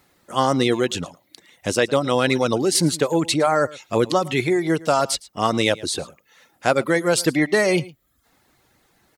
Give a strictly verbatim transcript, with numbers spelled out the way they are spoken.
on the original. As I don't know anyone who listens to O T R, I would love to hear your thoughts on the episode. Have a great rest of your day.